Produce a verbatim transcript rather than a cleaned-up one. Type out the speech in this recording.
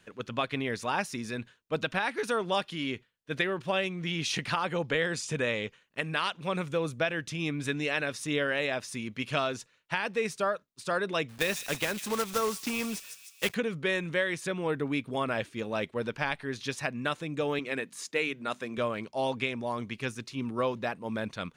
with the Buccaneers last season, but the Packers are lucky that they were playing the Chicago Bears today and not one of those better teams in the N F C or A F C, because had they start started like this against one of those teams, it could have been very similar to week one, I feel like, where the Packers just had nothing going and it stayed nothing going all game long because the team rode that momentum.